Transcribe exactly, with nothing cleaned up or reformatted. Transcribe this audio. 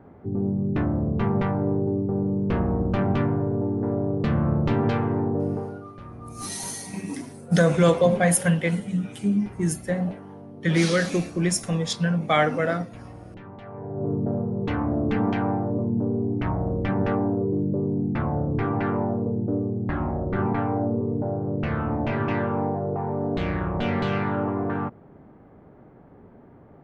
The block of ice contained in Q is then delivered to Police Commissioner Barbara